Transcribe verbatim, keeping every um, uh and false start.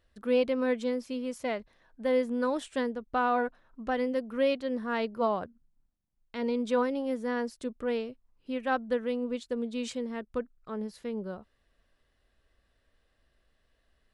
Great emergency, he said, there is no strength or power but in the great and high God. And in joining his hands to pray, he rubbed the ring which the magician had put on his finger.